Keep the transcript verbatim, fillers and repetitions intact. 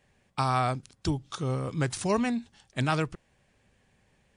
uh, took uh, metformin, another